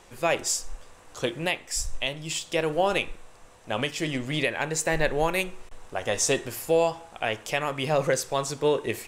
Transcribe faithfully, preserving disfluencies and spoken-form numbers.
Advice. Click next and you should get a warning. Now make sure you read and understand that warning. Like I said before, I cannot be held responsible if